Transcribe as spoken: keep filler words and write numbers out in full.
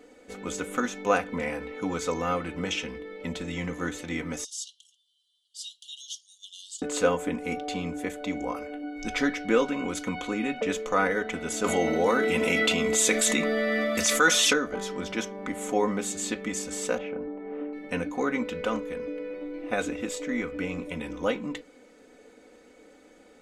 was the first black man who was allowed admission into the University of Mississippi. Itself in eighteen fifty-one. The church building was completed just prior to the Civil War in eighteen sixty. Its first service was just before Mississippi's secession, and according to Duncan, has a history of being an enlightened